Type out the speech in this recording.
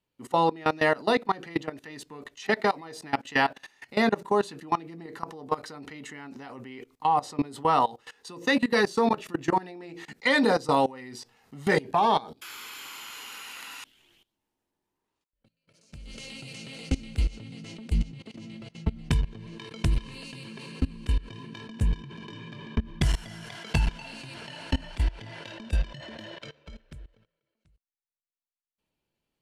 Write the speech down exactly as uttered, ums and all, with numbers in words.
follow me on there, like my page on Facebook, check out my Snapchat, and of course, if you want to give me a couple of bucks on Patreon, that would be awesome as well. So thank you guys so much for joining me, and as always, vape on!